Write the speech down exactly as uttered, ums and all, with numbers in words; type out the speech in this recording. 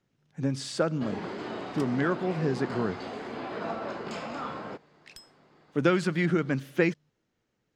And then suddenly, through a miracle of his, it grew. For those of you who have been faithful